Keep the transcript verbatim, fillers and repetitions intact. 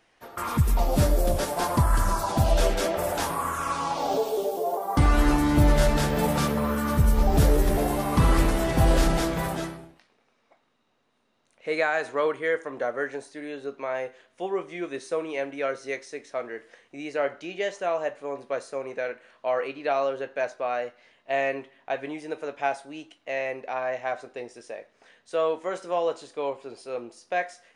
Hey guys, Rode here from Divergent Studios with my full review of the Sony M D R Z X six hundred. These are D J style headphones by Sony that are eighty dollars at Best Buy, and I've been using them for the past week and I have some things to say. So first of all, let's just go over some specs.